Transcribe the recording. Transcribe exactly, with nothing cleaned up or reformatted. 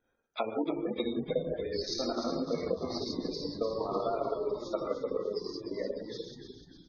Algunos pequeños caracteres son asuntos conocidos en torno a la autoridad de los estudiantes.